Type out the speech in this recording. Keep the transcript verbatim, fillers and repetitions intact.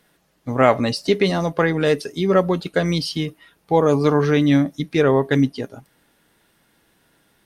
В равной степени оно проявляется и в работе Комиссии по разоружению и Первого комитета.